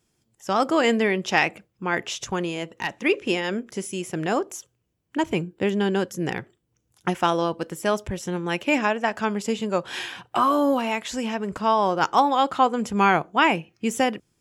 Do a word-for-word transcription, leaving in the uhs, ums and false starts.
So I'll go in there and check March twentieth at three p.m. to see some notes. Nothing. There's no notes in there. I follow up with the salesperson. I'm like, hey, how did that conversation go? Oh, I actually haven't called. I'll, I'll call them tomorrow. Why? You said